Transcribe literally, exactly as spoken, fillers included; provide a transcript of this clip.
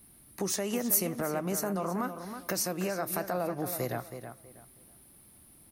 Posseïen sempre la més enorme que s'havia agafat a l'Albufera.